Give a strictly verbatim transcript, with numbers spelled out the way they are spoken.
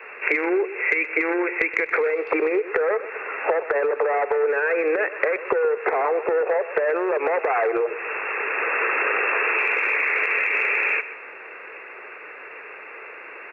Q, C Q six twenty meter, Hotel Bravo nine, Echo Tango Hotel Mobile.